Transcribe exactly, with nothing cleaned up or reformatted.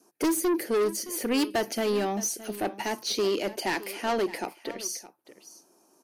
This includes three battalions of Apache attack helicopters.